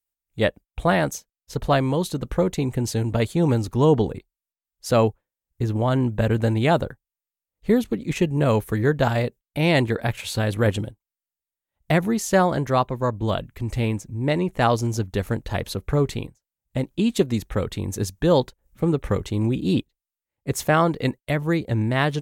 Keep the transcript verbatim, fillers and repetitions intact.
Yet plants supply most of the protein consumed by humans globally. So, is one better than the other? Here's what you should know for your diet and your exercise regimen. Every cell and drop of our blood contains many thousands of different types of proteins, and each of these proteins is built from the protein we eat. It's found in every imaginable